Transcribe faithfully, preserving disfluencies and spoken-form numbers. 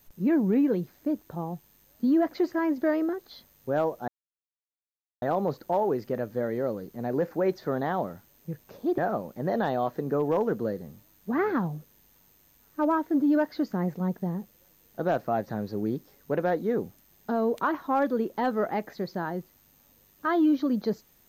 You're really fit, Paul. Do you exercise very much? Well, I, I almost always get up very early, and I lift weights for an hour. You're kidding. No, and then I often go rollerblading. Wow. How often do you exercise like that? About five times a week. What about you? Oh, I hardly ever exercise. I usually just